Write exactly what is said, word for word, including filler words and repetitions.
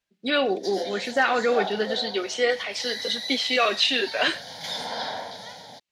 因为我我我是在澳洲，我觉得就是有些还是就是必须要去的。